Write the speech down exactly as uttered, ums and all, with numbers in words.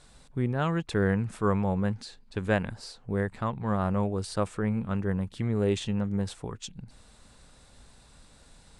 We now return for a moment to Venice, where Count Morano was suffering under an accumulation of misfortunes.